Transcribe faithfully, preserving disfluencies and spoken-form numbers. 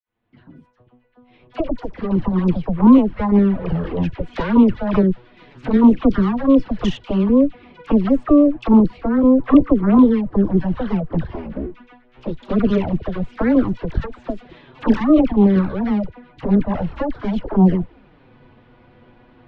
Hier gibt es keine vermeintliche Wunderpfanne oder, oder Spezialmethoden, sondern es geht darum zu verstehen, wie Wissen, Emotionen und Gewohnheiten unser Verhalten prägen. Ich gebe dir Inspiration aus der Praxis und Einblick in meine Arbeit, damit du erfolgreich umgehst.